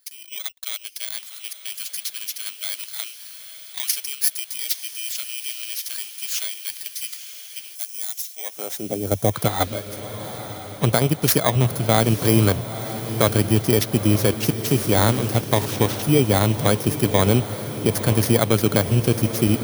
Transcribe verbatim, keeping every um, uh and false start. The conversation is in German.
E U-Abgeordnete einfach nicht mehr Justizministerin bleiben kann. Außerdem steht die S P D-Familienministerin Giffey in der Kritik wegen Plagiatsvorwürfen bei ihrer Doktorarbeit. Und dann gibt es ja auch noch die Wahl in Bremen. Dort regiert die S P D seit siebzig Jahren und hat auch vor vier Jahren deutlich gewonnen. Jetzt könnte sie aber sogar hinter die C D U